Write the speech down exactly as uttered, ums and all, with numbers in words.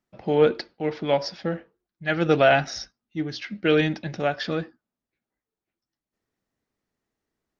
poet or philosopher, nevertheless, he was brilliant intellectually.